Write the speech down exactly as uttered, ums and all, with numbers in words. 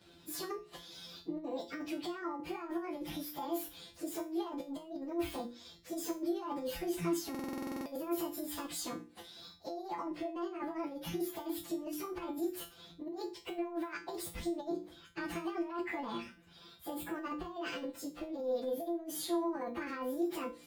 Mais en tout cas, on peut avoir des tristesses qui sont dues à des deuils non faits, qui sont dues à des frustrations, des insatisfactions. Et on peut même avoir des tristesses qui ne sont pas dites, mais que l'on va exprimer à travers de la colère. C'est ce qu'on appelle un petit peu les, les émotions euh, parasites,